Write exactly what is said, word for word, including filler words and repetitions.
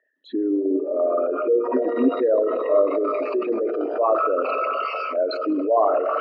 to uh, go through the details of the decision-making process as to why